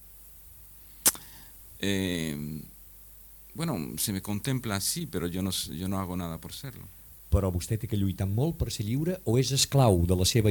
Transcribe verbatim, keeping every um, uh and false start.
Eh, bueno, se me contempla así, però jo no, jo no hago nada por serlo. Però vostè té que lluitar molt per ser lliure o és esclau de la seva